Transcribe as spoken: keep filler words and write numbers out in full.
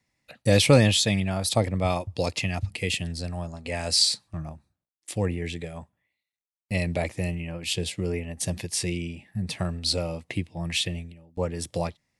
Yeah, it's really interesting. You know, I was talking about blockchain applications in oil and gas, I don't know, forty years ago. And back then, you know, it's just really in its infancy in terms of people understanding, you know, what is blockchain.